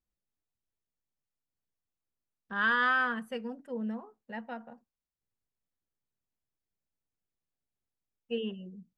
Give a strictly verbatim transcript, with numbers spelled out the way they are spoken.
Ah, según tú, ¿no? La papa. Sí.